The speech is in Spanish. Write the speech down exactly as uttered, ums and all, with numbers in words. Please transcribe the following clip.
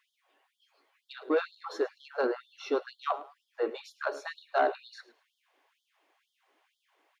Luego se trata de un shotgun de vista cenital y discreto.